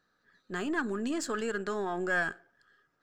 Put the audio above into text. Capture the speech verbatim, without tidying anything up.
நைனா முன்னையே சொல்லியிருந்தோம் அவங்க